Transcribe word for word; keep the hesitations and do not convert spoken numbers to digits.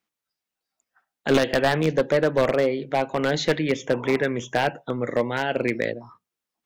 A l'Acadèmia de Pere Borrell va conèixer i establir amistat amb Romà Ribera.